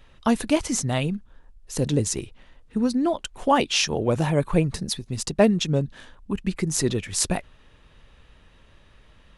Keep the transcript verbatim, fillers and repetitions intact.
"I forget his name," said Lizzie, who was not quite sure whether her acquaintance with Mister Benjamin would be considered respectful.